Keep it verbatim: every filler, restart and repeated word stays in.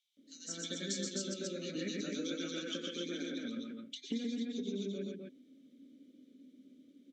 ঠিক আছে